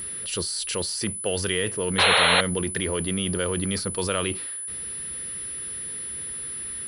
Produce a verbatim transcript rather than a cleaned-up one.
čo, čo si pozrieť, lebo my sme tam, neviem, boli tri hodiny, dve hodiny sme pozerali